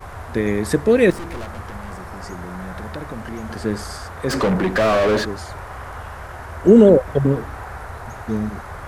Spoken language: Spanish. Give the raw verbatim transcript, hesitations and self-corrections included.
De, se podría decir que la parte más difícil de unir. Tratar con clientes es, es complicado a veces. Uno como